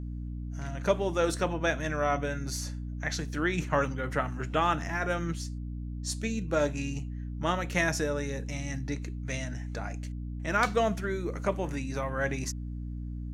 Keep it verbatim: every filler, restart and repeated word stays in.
Uh, a couple of those, couple of Batman and Robins, actually three Harlem Globetrotters: Don Adams, Speed Buggy, Mama Cass Elliot, and Dick Van Dyke. And I've gone through a couple of these already.